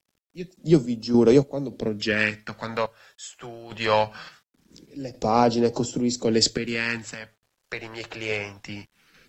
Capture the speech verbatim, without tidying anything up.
Io, io vi giuro, io quando progetto, quando studio le pagine, costruisco le esperienze per i miei clienti,